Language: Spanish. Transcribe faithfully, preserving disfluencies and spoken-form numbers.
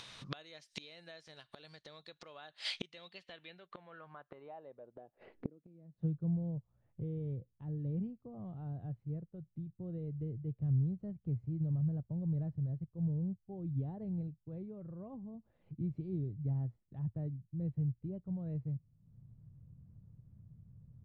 varias tiendas en las cuales me tengo que probar y tengo que estar viendo como los materiales, ¿verdad? Creo que ya soy como eh, alérgico a, a cierto tipo de, de, de camisas que sí, nomás me la pongo, mira, se me hace como un collar en el cuello rojo y sí, ya hasta me sentía como desesperado.